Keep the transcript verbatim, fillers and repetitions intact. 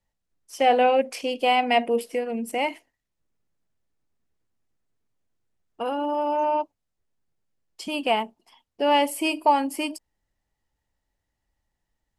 चलो ठीक है, मैं पूछती हूँ तुमसे। अ, ठीक है। तो ऐसी कौन सी